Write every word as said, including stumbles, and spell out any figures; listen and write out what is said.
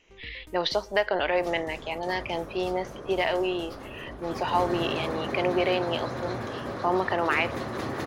لو الشخص ده كان قريب منك. يعني أنا كان في ناس كتيرة قوي من صحابي يعني كانوا جيراني أصلا، فهم كانوا معايا